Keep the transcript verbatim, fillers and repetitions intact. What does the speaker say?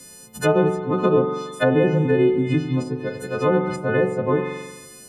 Готовить к выходу Legendary Edition Mass Effect, который представляет собой